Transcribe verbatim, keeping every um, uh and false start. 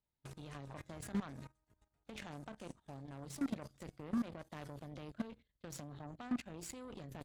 以下國際新聞：一場北極寒流星期六席捲美國大部分地區，造成航班取消、人手